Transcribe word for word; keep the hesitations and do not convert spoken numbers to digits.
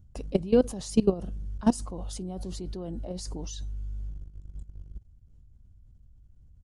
heriotza zigor asko sinatu zituen eskuz.